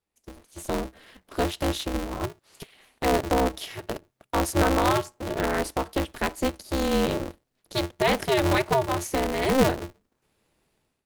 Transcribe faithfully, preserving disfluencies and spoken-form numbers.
qui sont proches de chez moi. Euh, donc, en ce moment, un sport que je pratique qui est, qui est peut-être moins conventionnel,